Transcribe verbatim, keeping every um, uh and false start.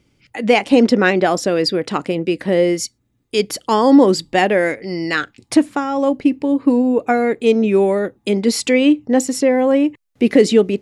That came to mind also as we were talking, because it's almost better not to follow people who are in your industry necessarily, because you'll be